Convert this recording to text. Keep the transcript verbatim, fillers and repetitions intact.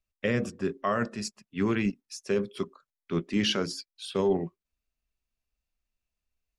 Add the artist Yuri Stevchuk to Tisha's Soul.